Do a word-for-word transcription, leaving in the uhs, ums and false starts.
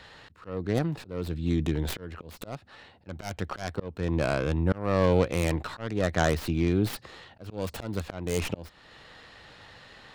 program for those of you doing surgical stuff, and about to crack open uh, the neuro and cardiac I C Us, as well as tons of foundational